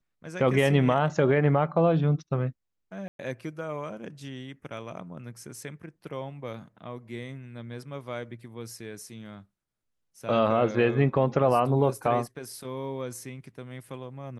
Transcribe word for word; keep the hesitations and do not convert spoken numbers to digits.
Mas Se é que alguém assim, animar, se alguém animar, cola junto também. é, é que o da hora de ir pra lá, mano, é que você sempre tromba alguém na mesma vibe que você, assim, ó. Saca? Aham, às vezes encontra Umas lá no duas, três local. pessoas, assim, que também falou, mano,